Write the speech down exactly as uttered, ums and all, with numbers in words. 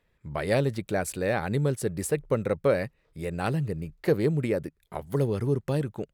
Biology கிளாஸ்ல அனிமல்ஸ dissect பண்றப்ப என்னால அங்க நிக்கவே முடியாது, அவ்வளவு அருவருப்பா இருக்கும்.